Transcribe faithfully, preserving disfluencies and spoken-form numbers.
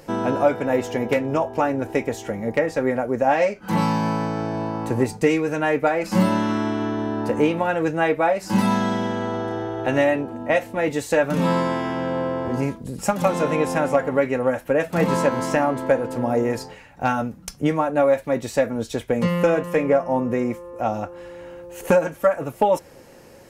an open A string, again not playing the thicker string, okay? So we end up with A, to this D with an A bass, to E minor with an A bass, and then F major seven. Sometimes I think it sounds like a regular F, but F major seven sounds better to my ears. Um, you might know F major seven as just being third finger on the uh, third fret of the fourth.